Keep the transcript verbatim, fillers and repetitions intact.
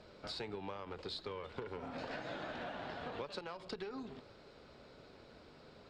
Single mom at the store. What's an elf to do?